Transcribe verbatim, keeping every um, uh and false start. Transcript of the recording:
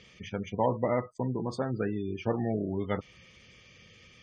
مش مش هتقعد بقى في فندق مثلا زي شرم وغردقه